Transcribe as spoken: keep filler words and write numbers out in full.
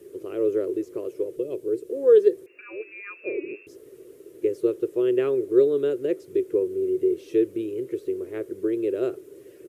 titles or at least college football playoff berths, or is it? Guess we'll have to find out and grill them at next Big twelve Media Day. Should be interesting. Might have to bring it up.